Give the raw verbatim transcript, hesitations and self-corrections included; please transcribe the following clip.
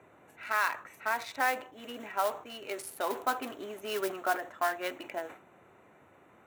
hacks. Hashtag eating healthy is so fucking easy when you got a Target because